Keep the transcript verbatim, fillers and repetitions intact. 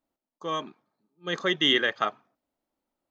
ก็ไม่ค่อยดีเลยครับ